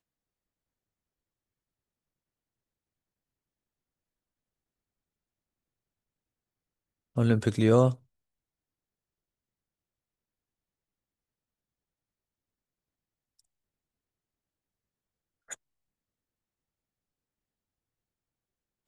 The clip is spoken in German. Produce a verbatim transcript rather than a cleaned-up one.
Olympique Lyon.